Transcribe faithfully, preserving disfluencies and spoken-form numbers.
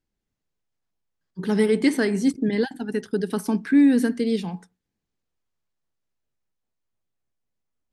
Donc la vérité, ça existe, mais là, ça va être de façon plus intelligente.